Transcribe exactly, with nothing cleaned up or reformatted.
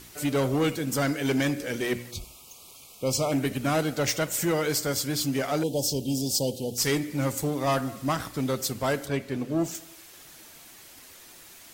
wiederholt in seinem Element erlebt. Dass er ein begnadeter Stadtführer ist, das wissen wir alle, dass er dieses seit Jahrzehnten hervorragend macht und dazu beiträgt, den Ruf